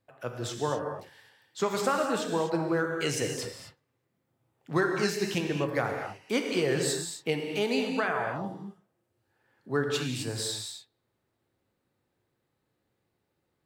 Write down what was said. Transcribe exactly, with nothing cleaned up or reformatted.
of this world. So if it's not of this world, then where is it? Where is the kingdom of God? It is in any realm where Jesus